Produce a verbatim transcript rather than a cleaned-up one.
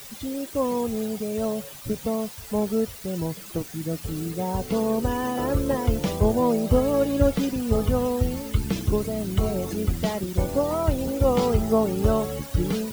地方に逃げようふと潜っても時々が止まらない思い通りの日々をジョイン午前れいじふたりでゴーインゴーインゴーインよ君